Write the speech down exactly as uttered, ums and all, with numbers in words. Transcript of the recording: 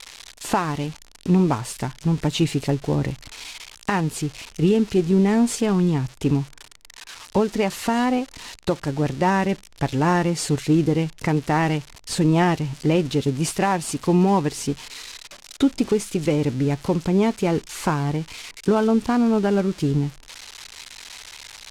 Fare non basta, non pacifica il cuore, anzi riempie di un'ansia ogni attimo. Oltre a fare, tocca guardare, parlare, sorridere, cantare, sognare, leggere, distrarsi, commuoversi. Tutti questi verbi accompagnati al fare lo allontanano dalla routine.